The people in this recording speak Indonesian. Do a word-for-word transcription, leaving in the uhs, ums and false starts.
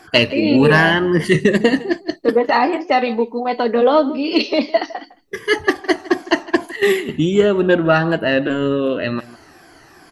kayak kuburan. Iya. Tugas akhir cari buku metodologi. Iya bener banget, aduh emang